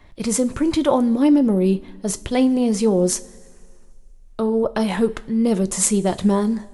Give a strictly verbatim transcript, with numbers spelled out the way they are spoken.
It is imprinted on my memory as plainly as yours. Oh, I hope never to see that man.